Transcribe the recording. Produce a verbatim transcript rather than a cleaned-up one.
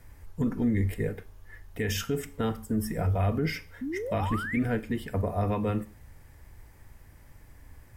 Und umgekehrt. Der Schrift nach sind sie arabisch, sprachlich inhaltlich aber Arabern